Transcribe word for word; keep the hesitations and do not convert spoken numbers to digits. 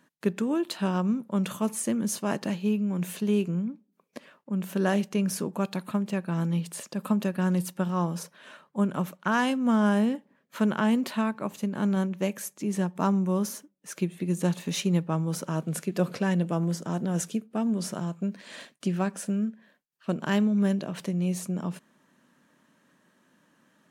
Geduld haben und trotzdem es weiter hegen und pflegen. Und vielleicht denkst du, oh Gott, da kommt ja gar nichts, da kommt ja gar nichts mehr raus. Und auf einmal, von einem Tag auf den anderen, wächst dieser Bambus. Es gibt, wie gesagt, verschiedene Bambusarten. Es gibt auch kleine Bambusarten, aber es gibt Bambusarten, die wachsen von einem Moment auf den nächsten auf.